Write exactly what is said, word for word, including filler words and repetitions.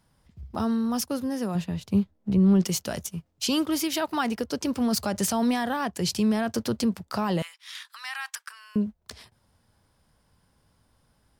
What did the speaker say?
am scos Dumnezeu așa, știi? Din multe situații. Și inclusiv și acum, adică tot timpul mă scoate sau mi-arată, știi? Mi-arată tot timpul cale. Mi-arată când